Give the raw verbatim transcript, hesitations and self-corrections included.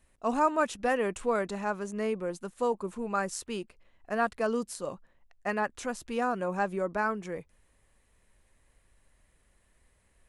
Oh, how much better 'twere to have as neighbours the folk of whom I speak, and at Galuzzo, and at Trespiano have your boundary.